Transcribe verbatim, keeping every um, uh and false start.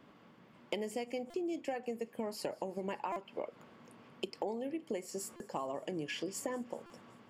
And as I continue dragging the cursor over my artwork, it only replaces the color initially sampled.